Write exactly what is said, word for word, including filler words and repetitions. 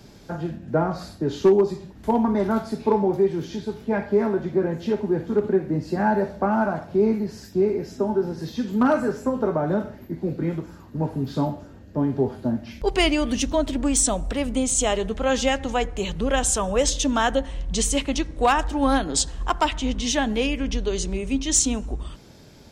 das pessoas e que forma melhor de se promover justiça do que aquela de garantir a cobertura previdenciária para aqueles que estão desassistidos, mas estão trabalhando e cumprindo uma função tão importante. O período de contribuição previdenciária do projeto vai ter duração estimada de cerca de quatro anos, a partir de janeiro de dois mil e vinte e cinco.